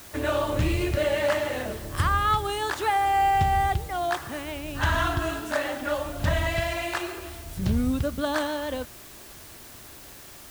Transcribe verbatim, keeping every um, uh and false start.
No evil. I will dread no pain. I will dread no pain. Through the blood of